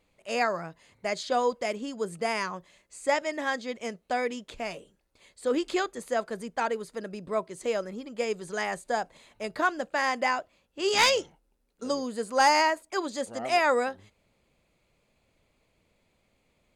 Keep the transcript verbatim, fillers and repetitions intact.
era that showed that he was down seven hundred thirty K. So he killed himself because he thought he was finna be broke as hell, and he done gave his last up. And come to find out, he ain't lose his last. It was just an error.